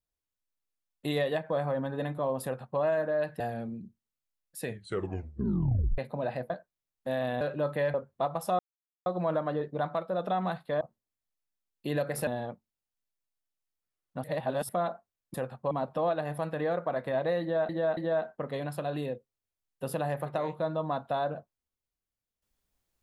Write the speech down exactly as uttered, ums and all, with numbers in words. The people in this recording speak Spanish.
Y ellas pues obviamente tienen como ciertos poderes, tienen- sí, Cierto. que es como la jefe. Eh, lo que ha pasado como la mayor, gran parte de la trama es que, y lo que se, no sé, es a la jefa, ciertos poderes, mató a la jefa anterior para quedar ella, ella, ella, porque hay una sola líder. Entonces la jefa está Ok. buscando matar